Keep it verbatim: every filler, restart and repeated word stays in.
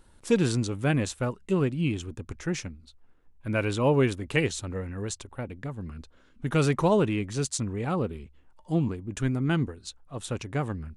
citizens of Venice felt ill at ease with the patricians, and that is always the case under an aristocratic government, because equality exists in reality only between the members of such a government.